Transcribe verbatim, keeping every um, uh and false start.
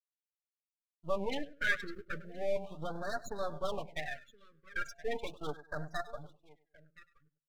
The new party absorbed the National Democrats, a strategy from Happened.